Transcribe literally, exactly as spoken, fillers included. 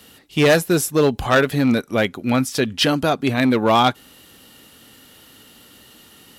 he has this little part of him that like wants to jump out behind the rock.